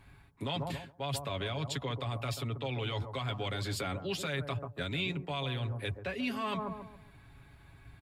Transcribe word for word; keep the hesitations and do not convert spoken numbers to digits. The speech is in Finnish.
No, vastaavia otsikoitahan tässä nyt ollut jo kahden vuoden sisään useita ja niin paljon, että ihan...